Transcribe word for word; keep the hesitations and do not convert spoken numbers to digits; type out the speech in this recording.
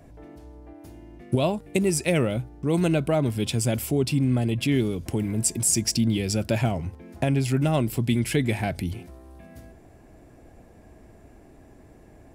Well, in his era, Roman Abramovich has had fourteen managerial appointments in sixteen years at the helm, and is renowned for being trigger happy.